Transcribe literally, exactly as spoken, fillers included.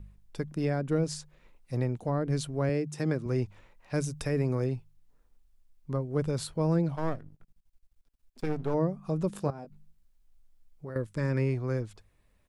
took the address, and inquired his way timidly, hesitatingly, but with a swelling heart, to the door of the flat where Fanny lived.